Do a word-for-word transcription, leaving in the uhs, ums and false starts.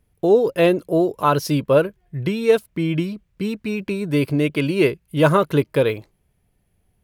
ONORC पर DFPD PPT देखने के लिए यहाँ क्लिक करें।